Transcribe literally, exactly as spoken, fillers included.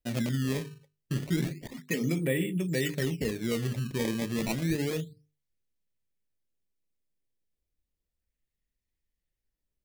là thằng anh yêu kiểu lúc đấy lúc đấy thấy kiểu vừa buồn cười mà vừa đáng yêu ấy.